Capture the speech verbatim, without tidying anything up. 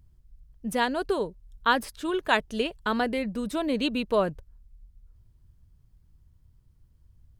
জানো তো, আজ চুল কাটলে আমাদের দুজনেরই বিপদ।